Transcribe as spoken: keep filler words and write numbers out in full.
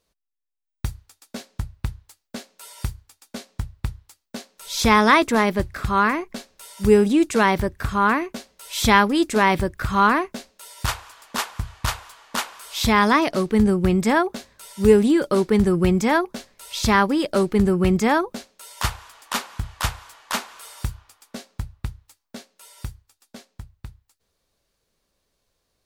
Shall I drive a car? Will you drive a car? Shall we drive a car? Shall I open the window? Will you open the window? Shall we open the window?